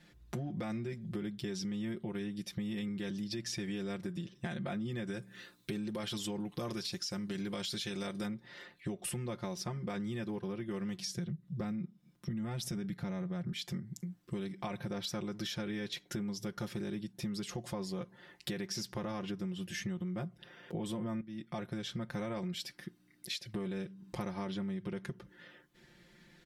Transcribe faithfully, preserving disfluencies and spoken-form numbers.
Bu bende böyle gezmeyi, oraya gitmeyi engelleyecek seviyelerde değil. Yani ben yine de belli başlı zorluklar da çeksem, belli başlı şeylerden yoksun da kalsam ben yine de oraları görmek isterim. Ben üniversitede bir karar vermiştim. Böyle arkadaşlarla dışarıya çıktığımızda, kafelere gittiğimizde çok fazla gereksiz para harcadığımızı düşünüyordum ben. O zaman bir arkadaşımla karar almıştık. İşte böyle para harcamayı bırakıp